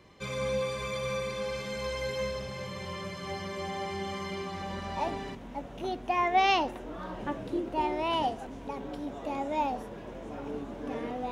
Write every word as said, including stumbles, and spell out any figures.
Aquí te ves, aquí te ves, aquí te ves.